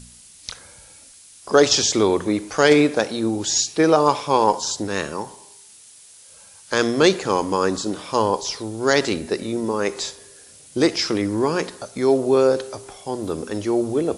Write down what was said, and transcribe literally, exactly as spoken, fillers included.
Gracious Lord, we pray that you will still our hearts now and make our minds and hearts ready that you might literally write your word upon them and your will